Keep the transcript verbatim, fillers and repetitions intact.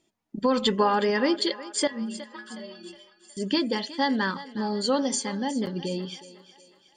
Burj Buɛṛiṛij d tamdint taqbaylit, tezga-d ar tama n unẓul asamar n Bgayet.